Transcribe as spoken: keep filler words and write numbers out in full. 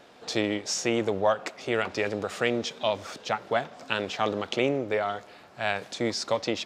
To see the work here at the Edinburgh Fringe of Jack Webb and Charlotte McLean. They are uh, two Scottish